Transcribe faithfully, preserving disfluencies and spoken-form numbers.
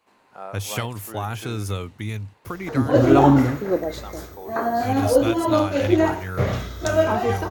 uh, has shown flashes of being pretty darn good. And just, that's not anywhere near uh, you know,